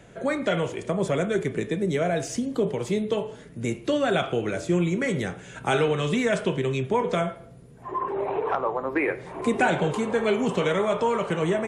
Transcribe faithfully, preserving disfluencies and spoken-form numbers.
Cuéntanos, estamos hablando de que pretenden llevar al cinco por ciento de toda la población limeña. Aló, buenos días, tu opinión importa. Aló, buenos días. ¿Qué tal? ¿Con quién tengo el gusto? Le ruego a todos los que nos llamen